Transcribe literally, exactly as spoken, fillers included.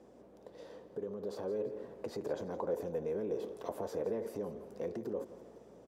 Pero hemos de saber que si tras una corrección de niveles o fase de reacción el título